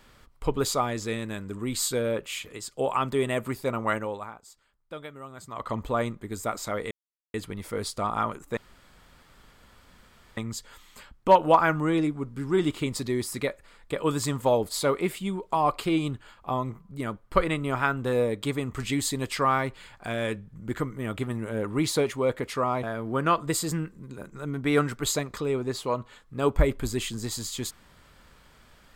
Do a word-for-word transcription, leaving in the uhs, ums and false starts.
publicizing and the research. It's all, I'm doing everything. I'm wearing all the hats. Don't get me wrong, that's not a complaint, because that's how it is when you first start out at things. But what I'm really would be really keen to do is to get get others involved. So if you are keen on, you know, putting in your hand, uh, giving producing a try, uh, become, you know, giving uh, research work a try. Uh, we're not. This isn't. Let me be one hundred percent clear with this one. No paid positions. This is just